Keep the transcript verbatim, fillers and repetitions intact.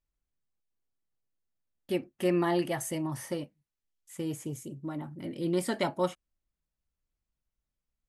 Qué, qué mal que hacemos, sí. Sí, sí, sí. Bueno, en, en eso te apoyo.